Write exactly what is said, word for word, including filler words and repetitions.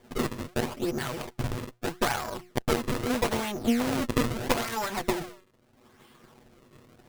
You know, well, well,